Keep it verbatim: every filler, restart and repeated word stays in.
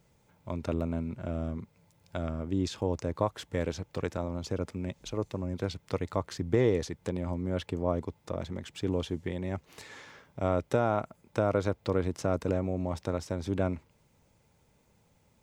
on tällainen ää, ää, viisi H T kaksi B-reseptori, tällainen serotoniinin reseptori kaksi B sitten, johon myöskin vaikuttaa esimerkiksi psilosybiini. Ja, ää, tämä, tämä reseptori sitten säätelee muun muassa tällaisten sydän